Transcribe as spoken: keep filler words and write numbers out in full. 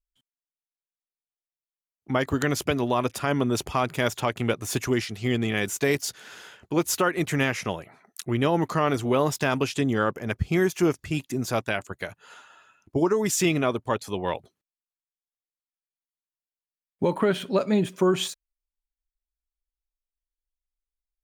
Mike, we're going to spend a lot of time on this podcast talking about the situation here in the United States, but let's start internationally. We know Omicron is well established in Europe and appears to have peaked in South Africa. But what are we seeing in other parts of the world? Well, Chris, let me first